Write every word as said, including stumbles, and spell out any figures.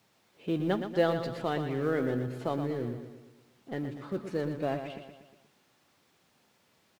He knelt down to find Urim and Thummim, and put them back